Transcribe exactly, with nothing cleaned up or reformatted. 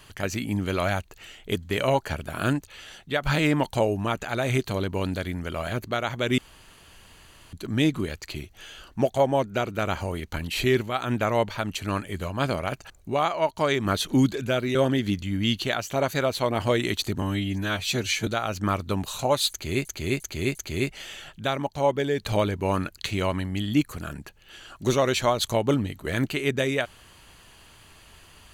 مرکزی این ولایت ادعا کردند، جبهه مقاومت علیه طالبان در این ولایت به رهبری می گوید که مقامات در دره‌های پنجشیر و اندراب همچنان ادامه دارد و آقای مسعود در پیام ویدیویی که از طرف رسانه‌های اجتماعی نشر شده از مردم خواست که که که که در مقابل طالبان قیام ملی کنند. گزارش‌ها از کابل می‌گویند که ایده